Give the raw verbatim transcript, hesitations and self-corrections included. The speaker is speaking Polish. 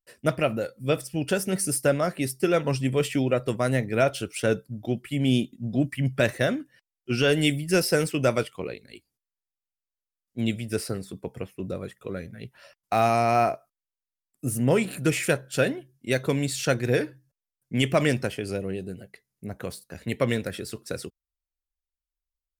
Naprawdę, we współczesnych systemach jest tyle możliwości uratowania graczy przed głupimi, głupim pechem, że nie widzę sensu dawać kolejnej. Nie widzę sensu po prostu dawać kolejnej. A z moich doświadczeń jako mistrza gry nie pamięta się zero jedynek na kostkach. Nie pamięta się sukcesów.